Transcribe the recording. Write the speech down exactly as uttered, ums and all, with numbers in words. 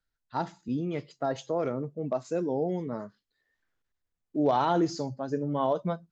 Rafinha, que está estourando com o Barcelona. O Alisson fazendo uma ótima